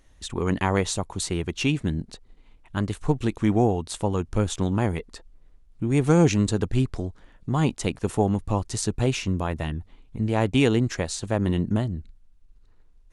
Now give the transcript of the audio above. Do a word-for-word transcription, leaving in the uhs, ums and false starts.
were an aristocracy of achievement, and if public rewards followed personal merit, reversion to the people might take the form of participation by them in the ideal interests of eminent men.